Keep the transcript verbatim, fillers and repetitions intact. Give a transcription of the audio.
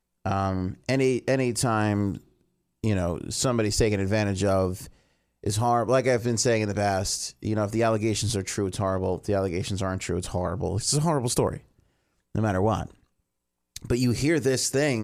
Um, any anytime, you know, somebody's taken advantage of is horrible. Like I've been saying in the past, you know, if the allegations are true, it's horrible. If the allegations aren't true, it's horrible. It's a horrible story, no matter what. But you hear this thing